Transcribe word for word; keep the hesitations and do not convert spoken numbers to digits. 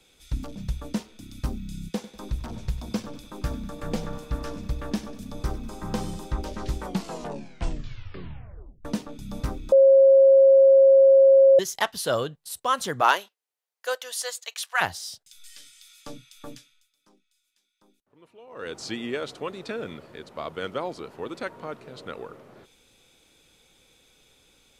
This episode sponsored by GoToAssist Express. From the floor at C E S twenty ten, it's Bob Van Velze for the Tech Podcast Network.